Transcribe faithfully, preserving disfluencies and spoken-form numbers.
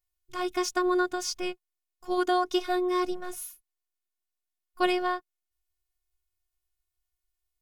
退化したものとして行動規範があります。これは